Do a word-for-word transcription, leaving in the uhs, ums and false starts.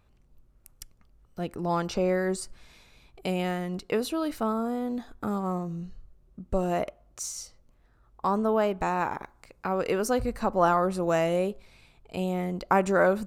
like lawn chairs, and it was really fun. Um, but on the way back, I, it was like a couple hours away, and I drove